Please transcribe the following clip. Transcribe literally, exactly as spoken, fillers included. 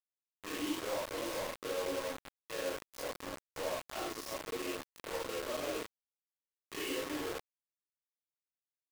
vi pratar om saker och saker på hälsosamt och rent och det är väldigt trevligt.